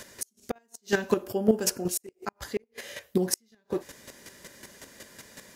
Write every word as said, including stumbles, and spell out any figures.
pas si j'ai un code promo parce qu'on le sait après. Donc si j'ai un code